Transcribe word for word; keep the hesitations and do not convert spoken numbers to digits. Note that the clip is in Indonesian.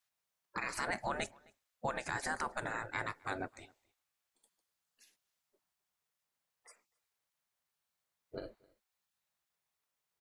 Rasanya unik, unik aja atau beneran enak banget nih?